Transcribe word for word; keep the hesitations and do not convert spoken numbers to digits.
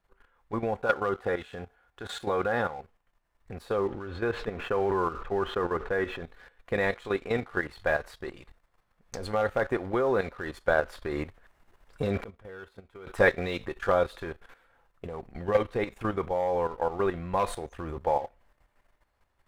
we want that rotation to slow down. And so resisting shoulder or torso rotation can actually increase bat speed. As a matter of fact, it will increase bat speed in comparison to a technique that tries to, you know, rotate through the ball or, or really muscle through the ball.